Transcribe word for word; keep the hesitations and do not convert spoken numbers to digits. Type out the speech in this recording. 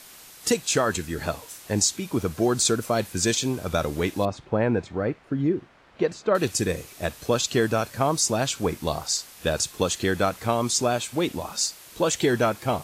Take charge of your health and speak with a board-certified physician about a weight loss plan that's right for you. Get started today at plushcare.com slash weight loss. That's plushcare.com slash weight loss. plushcare dot com